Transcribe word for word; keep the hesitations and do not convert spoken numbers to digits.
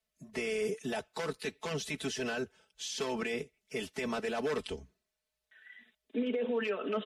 de la Corte Constitucional sobre el tema del aborto? Mire, Julio, nos